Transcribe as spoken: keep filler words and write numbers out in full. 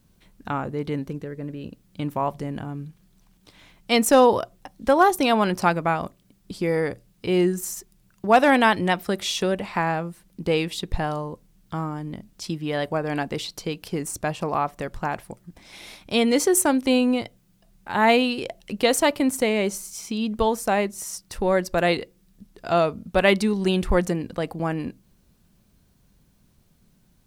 Uh, they didn't think they were going to be involved in. Um, and so the last thing I want to talk about here is whether or not Netflix should have Dave Chappelle on T V, like whether or not they should take his special off their platform. And this is something I guess I can say I see both sides towards, but I uh, but I do lean towards in like one